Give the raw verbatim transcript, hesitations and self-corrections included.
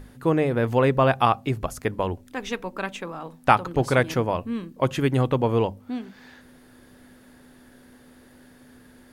výkony ve volejbale a i v basketbalu. Takže pokračoval. Tak, pokračoval. Hmm. Očividně ho to bavilo. Hmm.